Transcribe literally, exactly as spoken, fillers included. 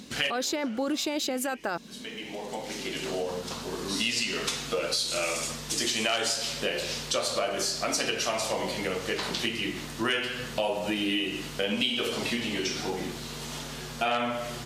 अशें बुरशेंशें जाता. Easier, but um, it's actually nice that just by this uncentered transform you can get completely rid of the uh, need of computing your Jacobian. Um,